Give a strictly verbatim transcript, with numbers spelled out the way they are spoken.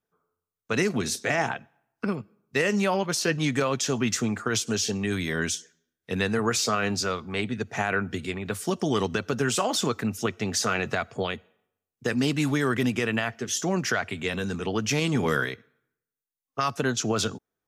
but it was bad. Then you, all of a sudden you go till between Christmas and New Year's, and then there were signs of maybe the pattern beginning to flip a little bit, but there's also a conflicting sign at that point that maybe we were going to get an active storm track again in the middle of January. Confidence wasn't